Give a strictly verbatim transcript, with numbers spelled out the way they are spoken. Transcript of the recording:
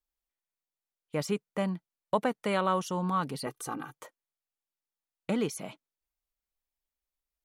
Ja sitten opettaja lausuu maagiset sanat. Eli se.